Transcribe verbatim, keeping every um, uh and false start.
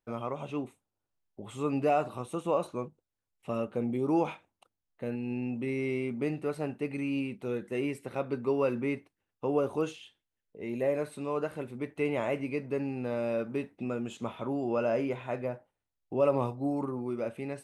انا هروح اشوف. وخصوصا ده تخصصه اصلا. فكان بيروح. كان بي- بنت مثلا تجري ت- تلاقيه استخبت جوه البيت. هو يخش يلاقي نفسه ان هو دخل في بيت تاني عادي جدا، آه، بيت م- مش محروق ولا اي حاجة ولا مهجور، ويبقى فيه ناس